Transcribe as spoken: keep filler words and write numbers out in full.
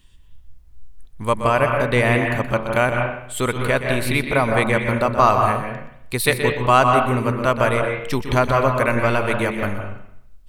ਵਪਾਰਕ ਅਧਿਐਨ ਖਪਤਕਾਰ ਸੁਰੱਖਿਆ ਤੀਸਰੀ ਭਰਮ ਵਿਗਿਆਪਨ ਦਾ ਭਾਵ ਹੈ, ਕਿਸੇ ਉਤਪਾਦ ਦੀ ਗੁਣਵੱਤਾ ਬਾਰੇ ਝੂਠਾ ਦਾਅਵਾ ਕਰਨ ਵਾਲਾ ਵਿਗਿਆਪਨ।